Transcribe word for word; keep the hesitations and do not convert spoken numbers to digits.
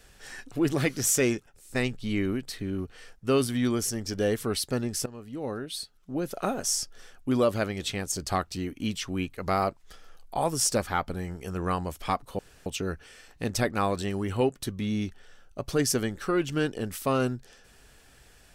We'd like to say thank you to those of you listening today for spending some of yours with us. We love having a chance to talk to you each week about all the stuff happening in the realm of pop culture and technology, and we hope to be a place of encouragement and fun